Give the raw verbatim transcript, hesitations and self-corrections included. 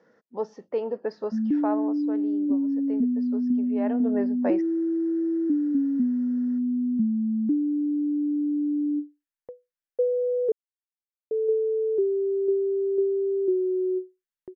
você tendo pessoas que falam a sua língua, você tendo pessoas que vieram do mesmo país.